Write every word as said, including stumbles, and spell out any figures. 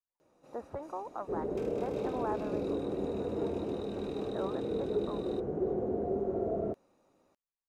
The single erect fifth and leathery elliptic oval.